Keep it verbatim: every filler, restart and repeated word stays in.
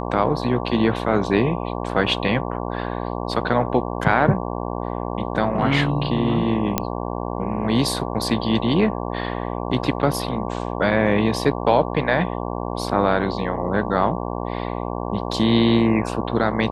tal, e eu queria fazer faz tempo, só que ela é um pouco cara, então acho Hum, que com isso eu conseguiria. E tipo assim, é, ia ser top, né? Um saláriozinho legal. E que futuramente